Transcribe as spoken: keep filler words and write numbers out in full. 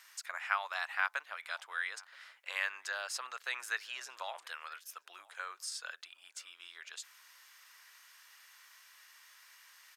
It's kind of how that happened, how he got to where he is, and uh, some of the things that he is involved in, whether it's the Blue Coats, uh, D E T V, or just